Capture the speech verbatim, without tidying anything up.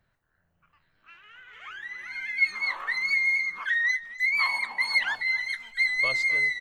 Bustin'.